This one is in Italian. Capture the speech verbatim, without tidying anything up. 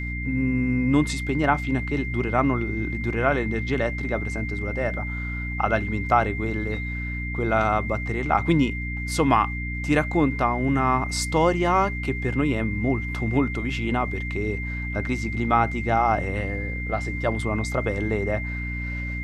mh, non si spegnerà fino a che dureranno, durerà l'energia elettrica presente sulla Terra ad alimentare quelle, quella batteria là. Quindi insomma ti racconta una storia che per noi è molto molto vicina, perché la crisi climatica è, la sentiamo sulla nostra pelle ed è